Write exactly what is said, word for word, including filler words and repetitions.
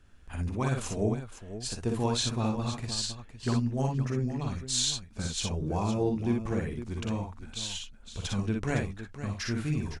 And wherefore, said the voice of Albacchus, yon wandering lights that so wildly break the darkness, but only break, not reveal,